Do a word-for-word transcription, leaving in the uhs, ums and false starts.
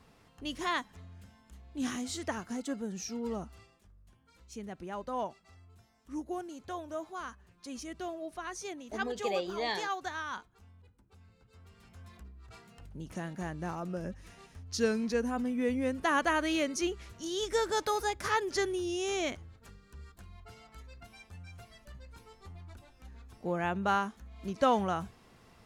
你看，你还是打开这本书了。现在不要动，如果你动的话，这些动物发现你，他们就会跑掉的。你看看他们，睁着他们圆圆大大的眼睛，一个个都在看着你。果然吧，你动了，